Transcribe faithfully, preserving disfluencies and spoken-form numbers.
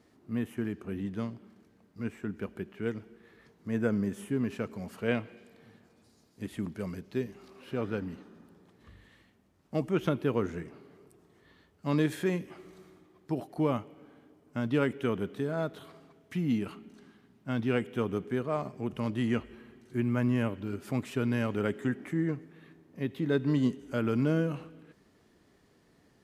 messieurs les présidents, monsieur le perpétuel, mesdames, messieurs, mes chers confrères, et si vous le permettez, chers amis, on peut s'interroger. En effet, pourquoi un directeur de théâtre, pire, un directeur d'opéra, autant dire une manière de fonctionnaire de la culture, est-il admis à l'honneur